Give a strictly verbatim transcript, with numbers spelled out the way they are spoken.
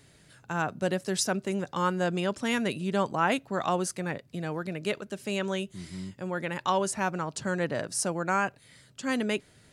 Uh, but if there's something on the meal plan that you don't like, we're always going to, you know, we're going to get with the family mm-hmm. and we're going to always have an alternative. So we're not trying to make